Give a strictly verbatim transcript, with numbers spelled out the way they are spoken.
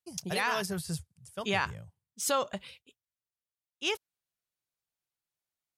I didn't yeah. realize it was just filmed yeah. with you. So if